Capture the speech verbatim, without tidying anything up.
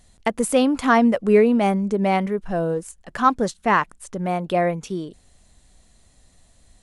At the same time that weary men demand repose, accomplished facts demand guarantee.